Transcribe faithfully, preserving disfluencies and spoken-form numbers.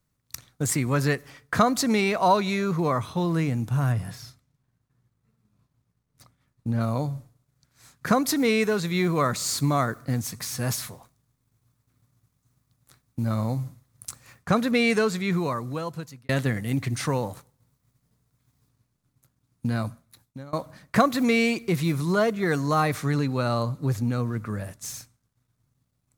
Let's see, was it, come to me, all you who are holy and pious? No. Come to me, those of you who are smart and successful. No. Come to me, those of you who are well put together and in control. No. No. Come to me if you've led your life really well with no regrets.